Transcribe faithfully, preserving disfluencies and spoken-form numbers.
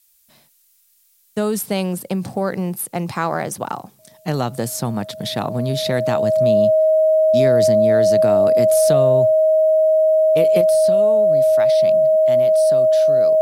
those things importance and power as well. I love this so much, Michelle. When you shared that with me years and years ago, it's so, it, it's so refreshing and it's so true.